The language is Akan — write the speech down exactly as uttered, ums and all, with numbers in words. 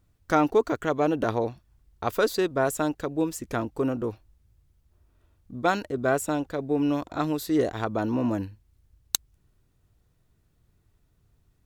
Kanko kakraba no da hɔ. Afasu ebaasa nka bom si kanko no do. Ban ebaasa nka bom no ahosuo yɛ ahaban mono.